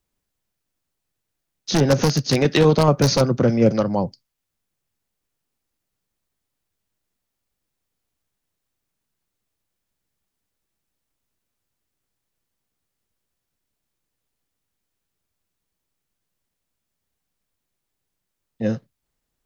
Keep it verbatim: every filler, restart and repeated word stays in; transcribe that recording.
Sim, não fosse assim. Eu estava a pensar no Premiere normal. Yeah.